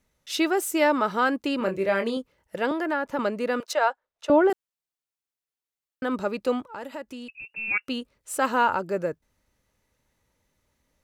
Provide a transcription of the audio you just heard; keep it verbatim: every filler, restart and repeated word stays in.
शिवस्य महान्ति मन्दिराणि, रङ्गनाथमन्दिरं च चोळराज्यस्य भवितुम् अर्हति इत्यपि सः अगदत्।